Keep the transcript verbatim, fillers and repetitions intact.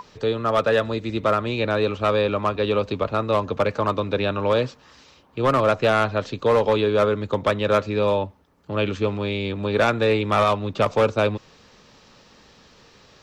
Estoy en una batalla muy difícil para mí, que nadie lo sabe lo mal que yo lo estoy pasando, aunque parezca una tontería, no lo es. Y bueno, gracias al psicólogo y hoy a ver mis compañeros ha sido una ilusión muy, muy grande y me ha dado mucha fuerza y